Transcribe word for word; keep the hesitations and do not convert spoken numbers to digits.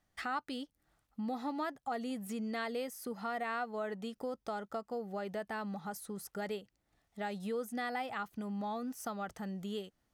थापी, मोहम्मद अली जिन्नाले सुहरावर्दीको तर्कको वैधता महसुस गरे र योजनालाई आफ्नो मौन समर्थन दिए।